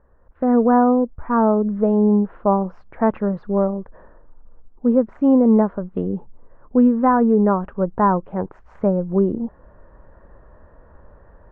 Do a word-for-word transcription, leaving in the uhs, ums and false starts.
Farewell, proud, vain, false, treacherous world, we have seen enough of thee, we value not what thou canst say of we.